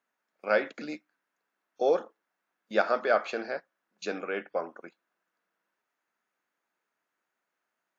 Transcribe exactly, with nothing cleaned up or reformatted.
Right click और यहां पे ऑप्शन है जनरेट बाउंड्री।